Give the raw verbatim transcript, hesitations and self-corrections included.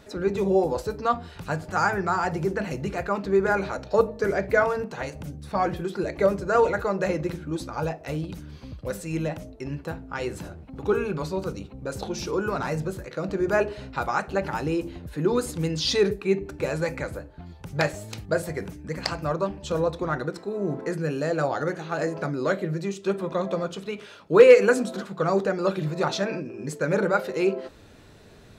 في الفيديو هو واسطنا، هتتعامل معاه عادي جدا، هيديك اكونت باي بال، هتحط الاكونت، هيدفعوا الفلوس للاكونت ده، والاكونت ده هيديك الفلوس على اي وسيله انت عايزها بكل البساطه دي. بس خش قول له انا عايز بس اكونت باي بال هبعت لك عليه فلوس من شركه كذا كذا. بس بس كده، دي كانت حلقه النهارده، ان شاء الله تكون عجبتكم، وباذن الله لو عجبتك الحلقه دي تعمل لايك للفيديو، اشترك في القناه وتعمل تشوفني، ولازم تشترك في القناه وتعمل لايك للفيديو عشان نستمر بقى في ايه